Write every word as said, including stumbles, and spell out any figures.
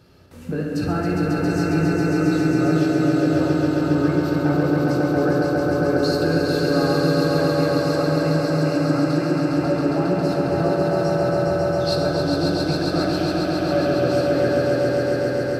The tide of diseases and rush reached our support, who have stood strong against something demanding by the ones who helped us, so that we won't be crushed by the despair.